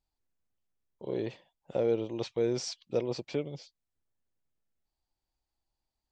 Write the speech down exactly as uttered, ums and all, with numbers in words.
Uy, a ver, ¿los puedes dar las opciones?